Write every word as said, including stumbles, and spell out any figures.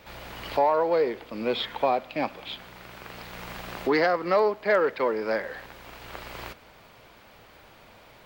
far away from this quad campus. We have no territory there.